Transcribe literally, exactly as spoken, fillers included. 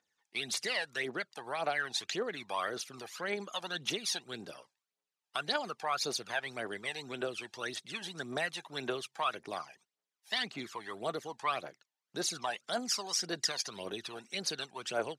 Instead, they ripped the wrought iron security bars from the frame of an adjacent window. I'm now in the process of having my remaining windows replaced using the Magic Windows product line. Thank you for your wonderful product. This is my unsolicited testimony to an incident which I hope